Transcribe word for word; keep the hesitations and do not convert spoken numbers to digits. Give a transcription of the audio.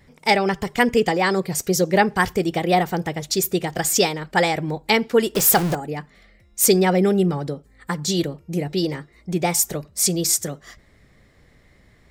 Era un attaccante italiano che ha speso gran parte di carriera fantacalcistica tra Siena, Palermo, Empoli e Sampdoria. Segnava in ogni modo, a giro, di rapina, di destro, sinistro.